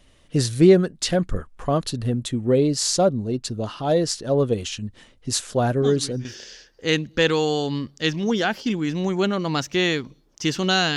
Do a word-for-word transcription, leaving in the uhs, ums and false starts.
His vehement temper prompted him to raise suddenly to the highest elevation his flatterers and... En, pero es muy ágil, güey, es muy bueno, nomás que si es una